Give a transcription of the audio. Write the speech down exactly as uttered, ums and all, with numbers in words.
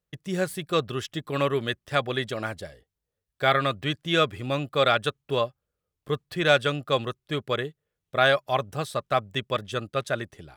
ଐତିହାସିକ ଦୃଷ୍ଟିକୋଣରୁ ମିଥ୍ୟା ବୋଲି ଜଣାଯାଏ, କାରଣ ଦ୍ୱିତୀୟ ଭୀମଙ୍କ ରାଜତ୍ୱ ପୃଥ୍ୱୀରାଜଙ୍କ ମୃତ୍ୟୁ ପରେ ପ୍ରାୟ ଅର୍ଦ୍ଧ ଶତାବ୍ଦୀ ପର୍ଯ୍ୟନ୍ତ ଚାଲିଥିଲା ।